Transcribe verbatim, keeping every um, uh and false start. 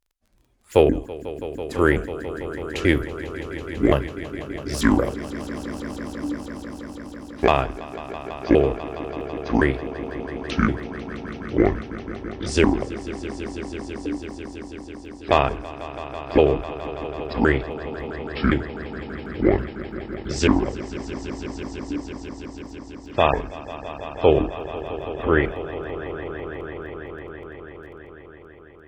Four, three, two, one, zero. Five, four, three, two, one, zero. Five, four, three, two, one, zero. Five, four, three.